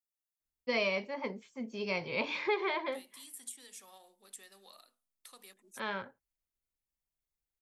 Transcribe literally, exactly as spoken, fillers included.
对，这很刺激感觉。对，第一次去的时候，我觉得我特别不适。嗯